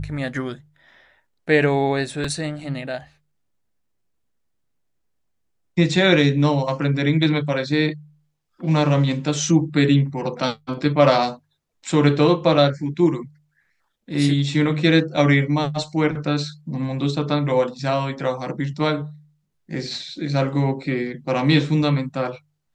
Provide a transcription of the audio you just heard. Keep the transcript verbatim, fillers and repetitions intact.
que me ayude, pero eso es en general. Qué chévere, no, aprender inglés me parece una herramienta súper importante para, sobre todo para el futuro. Sí, Y si uno quiere abrir más puertas, el mundo está tan globalizado y trabajar virtual es, es algo que para mí es fundamental.